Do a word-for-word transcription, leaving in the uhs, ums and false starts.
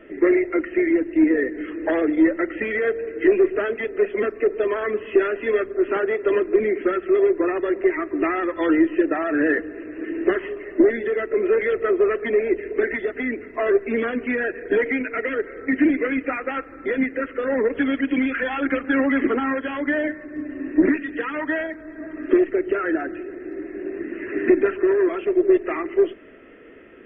बड़ी अक्सरियत की है और ये अक्सरियत हिंदुस्तान की किस्मत के तमाम सियासी व इक़्तिसादी तमद्दुनी फैसलों में बराबर के हकदार और हिस्सेदार है। बस मेरी जगह कमजोरी और तर्ज़ की नहीं बल्कि यकीन और ईमान की है। लेकिन अगर इतनी बड़ी तादाद यानी दस करोड़ होते हुए भी तुम ये ख्याल करते होगे फना हो जाओगे, मिट जाओगे, तो इसका क्या इलाज है कि दस करोड़ लाशों को कोई तहफ़्फ़ुज़